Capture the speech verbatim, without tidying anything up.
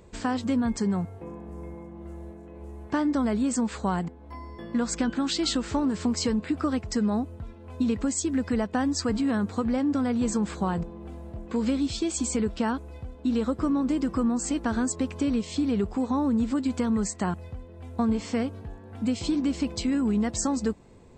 Fâche dès maintenant. Panne dans la liaison froide. Lorsqu'un plancher chauffant ne fonctionne plus correctement, il est possible que la panne soit due à un problème dans la liaison froide. Pour vérifier si c'est le cas, il est recommandé de commencer par inspecter les fils et le courant au niveau du thermostat. En effet, des fils défectueux ou une absence de